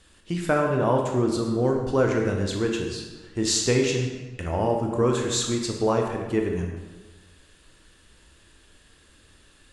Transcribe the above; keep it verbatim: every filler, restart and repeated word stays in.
He found in altruism more pleasure than his riches, his station, and all the grosser sweets of life had given him.